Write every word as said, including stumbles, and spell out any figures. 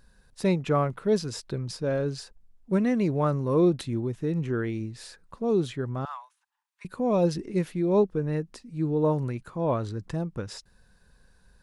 Saint John Chrysostom says, "When any one loads you with injuries, close your mouth, because if you open it you will only cause a tempest."